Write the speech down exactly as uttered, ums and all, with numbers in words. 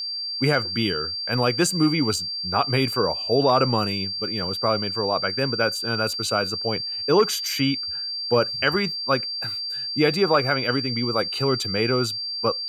we have beer, and like this movie was not made for a whole lot of money, but you know, it was probably made for a lot back then, but that's, uh, that's besides the point. It looks cheap, but every, like the idea of like having everything be with like killer tomatoes, but